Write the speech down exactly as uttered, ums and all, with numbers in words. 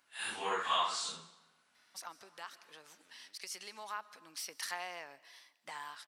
and Lord Parson. C'est un peu dark, j'avoue, parce que c'est de l'emo-rap, donc c'est très euh, dark.